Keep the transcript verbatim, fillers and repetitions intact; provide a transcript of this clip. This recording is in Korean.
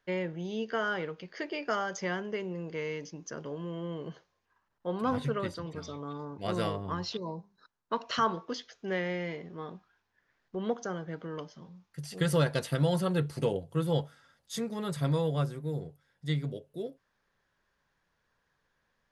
내 위가 이렇게 크기가 제한돼 있는 게 진짜 너무 아쉽지, 원망스러울 진짜. 정도잖아. 어, 맞아. 아쉬워. 막 다 먹고 싶은데, 막, 못 먹잖아, 배불러서. 그치. 그래서 응. 약간 잘 먹은 사람들이 부러워. 그래서 친구는 잘 먹어가지고, 이제 이거 먹고,